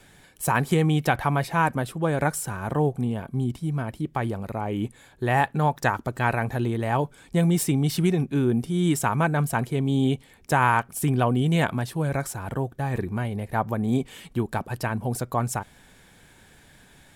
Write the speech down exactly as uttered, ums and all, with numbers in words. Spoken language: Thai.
สารเคมีจากธรรมชาติมาช่วยรักษาโรคเนี่ยมีที่มาที่ไปอย่างไรและนอกจากปะการังทะเลแล้วยังมีสิ่งมีชีวิตอื่นๆที่สามารถนำสารเคมีจากสิ่งเหล่านี้เนี่ยมาช่วยรักษาโรคได้หรือไม่นะครับวันนี้อยู่กับอาจารย์พงศกรศักดิ์